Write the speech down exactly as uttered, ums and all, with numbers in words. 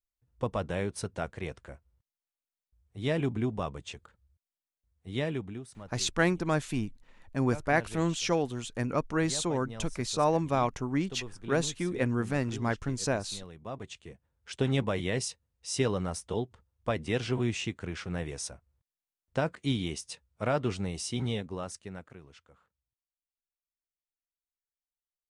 попадаются так редко. Я люблю бабочек. Я люблю смотреть. I sprang to my feet, and with back-thrown shoulders and upraised sword, took a solemn vow to reach, rescue, and revenge my princess. Бабочки, что не боясь, села на столб, поддерживающий крышу навеса. Так и есть, радужные синие глазки на крылышках.